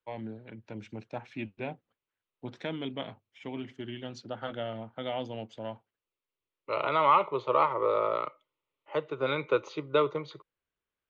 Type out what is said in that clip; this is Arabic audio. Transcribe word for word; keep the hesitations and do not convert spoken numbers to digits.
آه، م أنت مش مرتاح فيه ده، وتكمّل بقى، شغل الfreelance ده حاجة حاجة عظمة بصراحة. فأنا معاك بصراحة ب حتّة إن أنت تسيب ده وتمسك